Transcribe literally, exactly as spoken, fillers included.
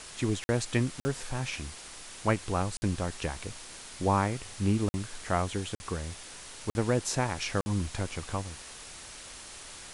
She was dressed in Earth fashion, white blouse and dark jacket, wide, knee-length trousers of gray, with a red sash her only touch of color.